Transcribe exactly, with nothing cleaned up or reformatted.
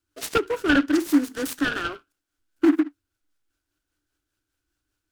Por favor, eu preciso desse canal.